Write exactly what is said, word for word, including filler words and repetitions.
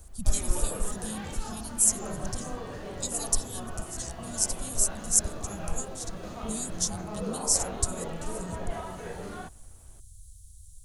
You prepare for a game of hide-and-seek with death. Every time that the flat-nosed face of the spectre approached, the urchin administered to it the food.